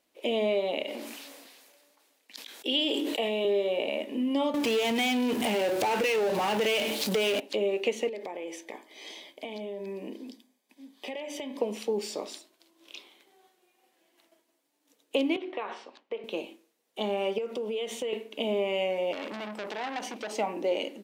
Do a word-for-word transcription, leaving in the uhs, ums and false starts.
eh, y eh, no tienen eh, padre o madre de, eh, que se le parezca. Eh, crecen confusos. En el caso de que eh, yo tuviese, eh, me encontrara en la situación de,